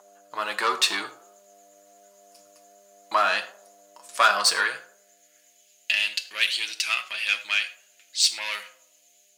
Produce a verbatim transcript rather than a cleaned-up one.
I'm going to go to my files area, and right here at the top I have my smaller